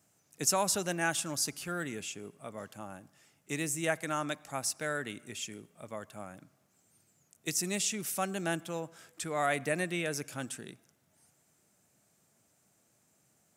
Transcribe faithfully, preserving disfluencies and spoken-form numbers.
It's also the national security issue of our time. It is the economic prosperity issue of our time. It's an issue fundamental to our identity as a country.